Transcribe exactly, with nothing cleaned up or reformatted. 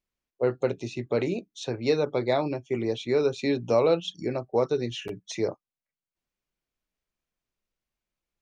Per participar-hi s'havia de pagar una afiliació de sis dòlars i una quota d'inscripció.